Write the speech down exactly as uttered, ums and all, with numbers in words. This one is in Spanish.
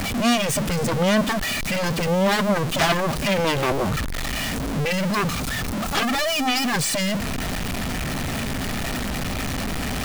y ese pensamiento que lo tenía bloqueado en el amor. Virgo, habrá dinero, sí,